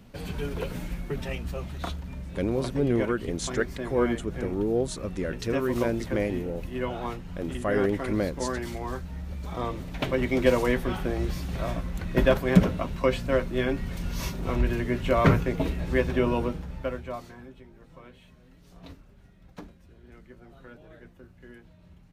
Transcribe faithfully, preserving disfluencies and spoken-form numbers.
To do to retain focus. Ben was maneuvered in strict accordance with the rules of the Artilleryman's Manual, you, you don't want, and firing commenced. Anymore, um, but you can get away from things. Uh, they definitely had a push there at the end. Um, we did a good job. I think we had to do a little bit better job managing their push. Um, to, you know, give them credit. They had a good third period.